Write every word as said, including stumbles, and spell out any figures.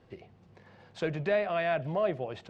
So today I add my voice to